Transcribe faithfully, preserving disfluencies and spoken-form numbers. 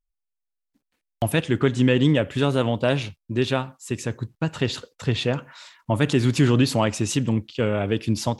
En fait, le cold emailing a plusieurs avantages. Déjà, c'est que ça ne coûte pas très, très cher. En fait, les outils aujourd'hui sont accessibles donc, euh, avec une centaine